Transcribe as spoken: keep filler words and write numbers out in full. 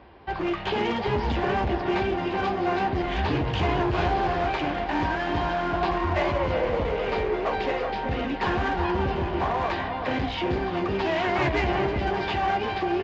We can't just try to be your life. We can't work it out. Hey, okay, baby, I know that you and me, baby, let's try to be.